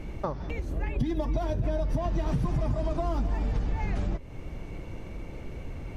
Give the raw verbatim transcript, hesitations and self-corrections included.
في مقاعد كانت فاضية على السفرة في رمضان.